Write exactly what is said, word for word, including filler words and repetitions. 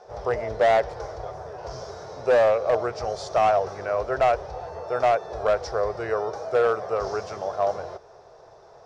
bringing back the original style. You know, they're not they're not retro. They are they're the original helmet.